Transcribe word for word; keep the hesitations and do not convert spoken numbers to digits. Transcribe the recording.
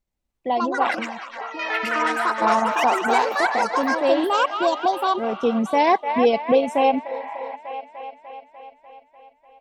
Là như vậy mà. À, cộng lại tất cả kinh phí rồi trình xếp duyệt đi xem.